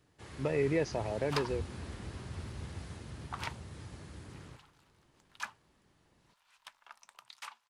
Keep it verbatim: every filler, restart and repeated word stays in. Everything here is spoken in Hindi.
भाई एरिया सहारा डेजर्ट।